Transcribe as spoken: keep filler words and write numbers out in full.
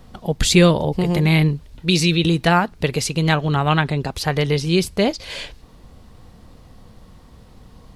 opció o que mm-hmm. tenen visibilitat, perquè sí que hi ha alguna dona que encapçala les llistes,